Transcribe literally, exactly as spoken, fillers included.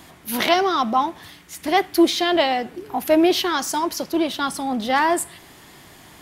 Vraiment bon. C'est très touchant. De... On fait mes chansons, puis surtout les chansons de jazz.